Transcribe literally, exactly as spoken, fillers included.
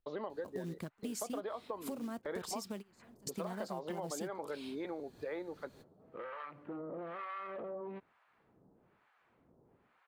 عظيمه بجد يعني. الفتره دي اصلا تاريخ مصر بصراحه كانت عظيمه ومليانه مغنيين ومبدعين وفن